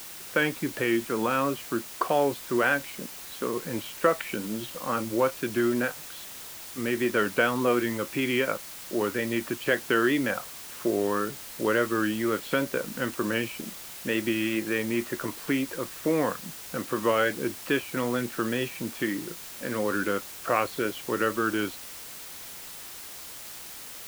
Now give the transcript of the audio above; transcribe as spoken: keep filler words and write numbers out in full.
thank you page allows for calls to action, so instructions on what to do next. Maybe they're downloading a P D F, or they need to check their email for whatever you have sent them, information. Maybe they need to complete a form and provide additional information to you in order to process whatever it is